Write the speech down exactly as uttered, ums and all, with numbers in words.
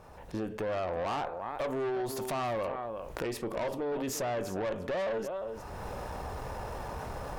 is that there are a lot of rules to follow. Facebook ultimately decides what does